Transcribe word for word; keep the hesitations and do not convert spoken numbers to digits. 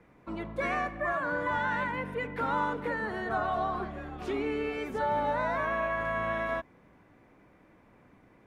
Your death brought life, you conquered all, Jesus.